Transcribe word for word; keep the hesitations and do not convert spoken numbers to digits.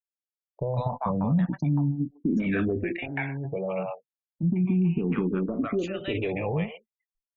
Có khoảng trong chị này là người tuổi thanh gọi là cái cái kiểu kiểu kiểu vẫn chưa kiểu hiểu hiểu ấy,